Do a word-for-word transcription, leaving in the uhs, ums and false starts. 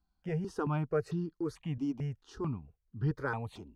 केही समयपछि उसकी दिदी छुनु भित्र आउँछिन्।